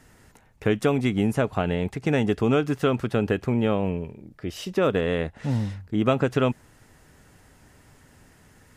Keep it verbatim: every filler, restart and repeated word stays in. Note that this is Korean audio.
별정직 인사 관행, 특히나 이제 도널드 트럼프 전 대통령 그 시절에 음. 그 이방카 트럼프